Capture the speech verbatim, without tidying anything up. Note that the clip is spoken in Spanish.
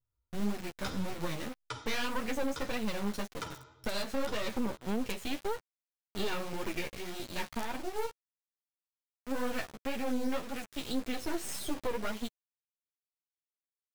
muy rica, muy buena. Pero la hamburguesa no es que trajera muchas cosas. O sea, solo traía como un quesito, la hamburguesa, la carne, pero no, pero es que incluso es súper bajito.